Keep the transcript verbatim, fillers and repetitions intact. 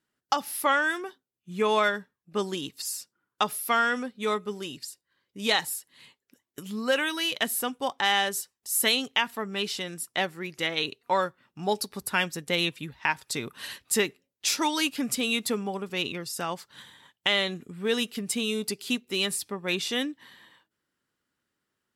affirm your beliefs. Affirm your beliefs. Yes, literally as simple as saying affirmations every day or multiple times a day if you have to, to truly continue to motivate yourself and really continue to keep the inspiration.